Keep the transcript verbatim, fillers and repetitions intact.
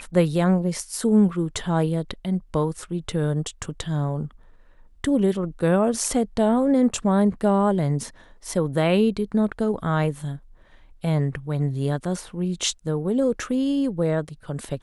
The youngest soon grew tired, and both returned to town. Two little girls sat down and twined garlands, so they did not go either. And when the others reached the willow tree where the confectioner